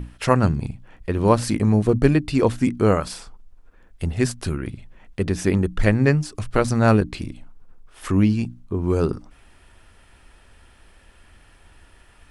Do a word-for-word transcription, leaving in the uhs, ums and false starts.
astronomy, it was the immovability of the earth. In history, it is the independence of personality, free will.